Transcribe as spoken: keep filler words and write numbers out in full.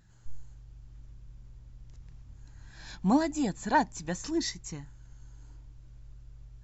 молодец рад тебя слышите